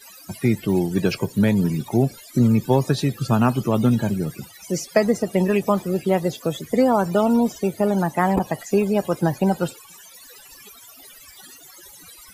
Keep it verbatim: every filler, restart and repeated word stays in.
αυτή του βιντεοσκοπημένου υλικού, την υπόθεση του θανάτου του Αντώνη Καριώτη. Στις πέντε Σεπτεμβρίου λοιπόν του δύο χιλιάδες είκοσι τρία ο Αντώνης ήθελε να κάνει ένα ταξίδι από την Αθήνα προς